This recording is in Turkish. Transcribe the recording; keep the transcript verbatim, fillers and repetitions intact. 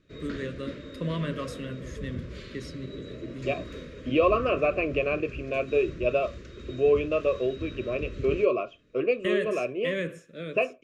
ya da tamamen rasyonel düşünemiyor. Kesinlikle değil. Ya iyi olanlar zaten genelde filmlerde ya da bu oyunda da olduğu gibi hani ölüyorlar. Ölmek zorundalar. Evet, Niye? Evet, evet. Sen